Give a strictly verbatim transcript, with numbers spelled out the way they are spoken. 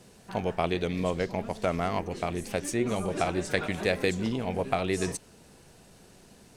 On va parler de mauvais comportements, on va parler de fatigue, on va parler de facultés affaiblies, on va parler de